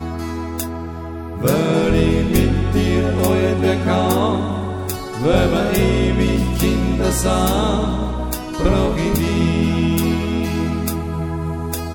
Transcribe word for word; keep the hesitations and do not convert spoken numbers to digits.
Vărimiti oi veca, veva evi cinta sa, progidi.